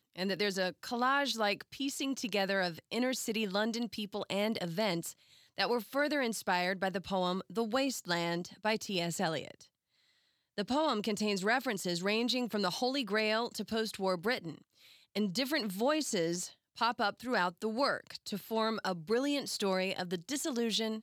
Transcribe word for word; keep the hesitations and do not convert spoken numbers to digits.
and that there's a collage-like piecing together of inner-city London people and events that were further inspired by the poem The Wasteland by T S Eliot. The poem contains references ranging from the Holy Grail to post-war Britain, and different voices pop up throughout the work to form a brilliant story of the disillusion